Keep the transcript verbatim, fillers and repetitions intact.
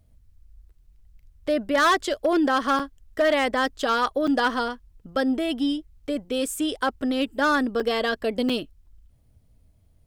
ते ब्याह् च होंदा हा घरै दा चाऽ होंदा हा बंदे गी ते देसी अपने ड्हान बगैरा कड्ढने